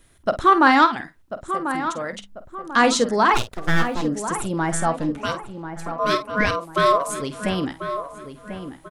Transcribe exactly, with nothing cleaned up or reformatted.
But upon my honor, upon my honor, George, I should like, I should like to see myself in myself famously famous, famous.